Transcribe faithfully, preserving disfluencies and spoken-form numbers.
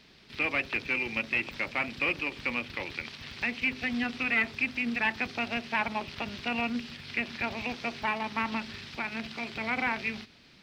To vaig a fer el mateix que fan tots els que m'escolten. Així, senyor Tureski, tindrà que pedaçar-me els pantalons, que és que el que fa la mama quan escolta la ràdio.